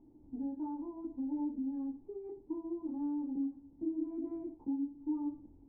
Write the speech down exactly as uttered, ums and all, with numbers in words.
devant très bien, c'est pour rien, filer des coups de poing.